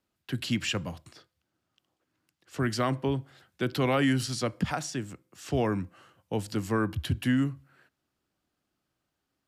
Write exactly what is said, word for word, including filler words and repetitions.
to keep Shabbat. For example, the Torah uses a passive form of the verb to do